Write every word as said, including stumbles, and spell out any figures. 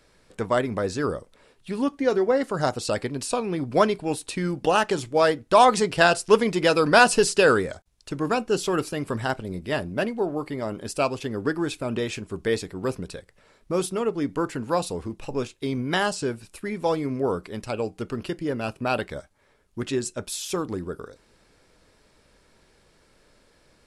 dividing by zero. You look the other way for half a second and suddenly one equals two, black is white, dogs and cats living together, mass hysteria. To prevent this sort of thing from happening again, many were working on establishing a rigorous foundation for basic arithmetic. Most notably Bertrand Russell, who published a massive three-volume work entitled The Principia Mathematica, which is absurdly rigorous.